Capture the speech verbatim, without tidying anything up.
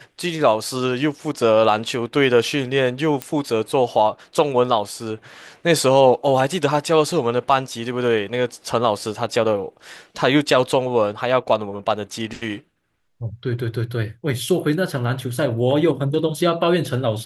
地理老师又负责篮球队的训练，又负责做华中文老师。那时候，哦，我还记得他教的是我们的班级，对不对？那个陈老师他教的，他又教中文，还要管我们班的纪律。哦，对对对对，喂，说回那场篮球赛，我有很多东西要抱怨陈老师。